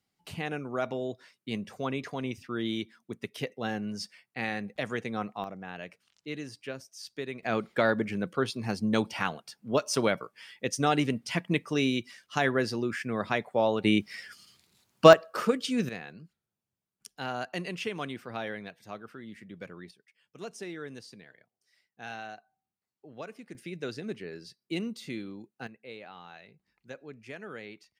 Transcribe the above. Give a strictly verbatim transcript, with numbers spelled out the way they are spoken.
Canon Rebel in twenty twenty-three with the kit lens and everything on automatic. It is just spitting out garbage, and the person has no talent whatsoever. It's not even technically high resolution or high quality. But could you then, uh, and, and shame on you for hiring that photographer, you should do better research. But let's say you're in this scenario. Uh, what if you could feed those images into an A I that would generate